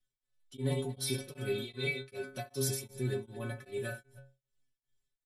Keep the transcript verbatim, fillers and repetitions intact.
Tiene como cierto relieve que al tacto se siente de muy buena calidad.